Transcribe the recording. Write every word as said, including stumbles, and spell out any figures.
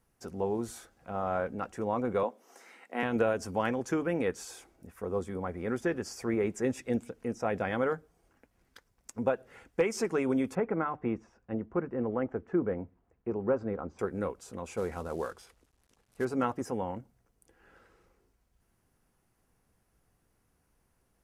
at Lowe's uh, not too long ago. And uh, it's vinyl tubing. It's, for those of you who might be interested, it's three eighths inch in, inside diameter. But basically, when you take a mouthpiece and you put it in a length of tubing, it'll resonate on certain notes, and I'll show you how that works. Here's a mouthpiece alone.